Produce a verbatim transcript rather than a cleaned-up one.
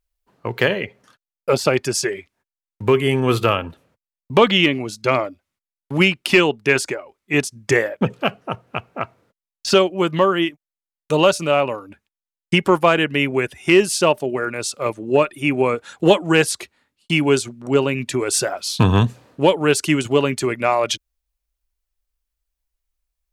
Okay. A sight to see. Boogieing was done. Boogieing was done. We killed disco. It's dead. So with Murray, the lesson that I learned, he provided me with his self-awareness of what he was, what risk he was willing to assess, mm-hmm. what risk he was willing to acknowledge.